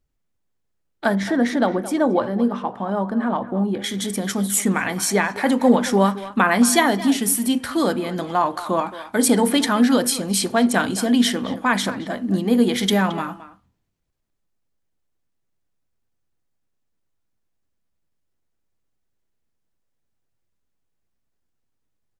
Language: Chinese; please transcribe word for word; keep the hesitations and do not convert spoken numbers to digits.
嗯，是的，是的，我记得我的那个好朋友跟她老公也是之前说去马来西亚，她就跟我说，马来西亚的的士司机特别能唠嗑，而且都非常热情，喜欢讲一些历史文化什么的。你那个也是这样吗？